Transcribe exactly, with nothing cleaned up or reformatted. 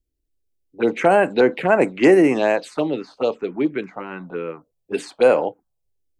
they're trying they're kind of getting at some of the stuff that we've been trying to dispel.